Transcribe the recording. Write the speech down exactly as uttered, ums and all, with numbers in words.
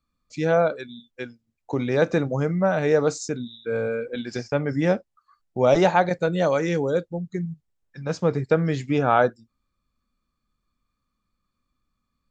فيها ال- الكليات المهمة هي بس ال- اللي تهتم بيها، وأي حاجة تانية أو أي هوايات ممكن الناس ما تهتمش بيها عادي.